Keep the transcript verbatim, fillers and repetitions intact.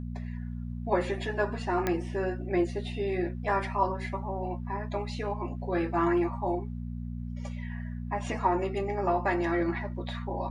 我是真的不想每次每次去亚超的时候，哎，东西又很贵，完了以后，哎，幸好那边那个老板娘人还不错。